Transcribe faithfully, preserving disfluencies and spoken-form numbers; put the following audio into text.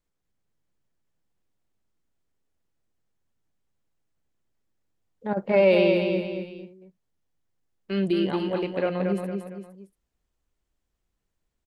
Ok, mm, digámosle, pero no dijiste.